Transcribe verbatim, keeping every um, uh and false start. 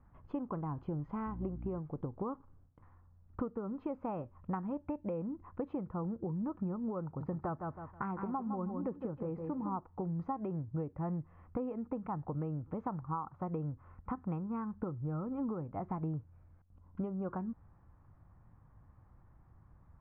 trên quần đảo Trường Sa linh thiêng của Tổ quốc. Thủ tướng chia sẻ, năm hết Tết đến với truyền thống uống nước nhớ nguồn của dân tộc, ai cũng mong muốn được trở về sum họp cùng gia đình, người thân, thể hiện tình cảm của mình với dòng họ, gia đình, thắp nén nhang tưởng nhớ những người đã ra đi. Nhưng nhiều cán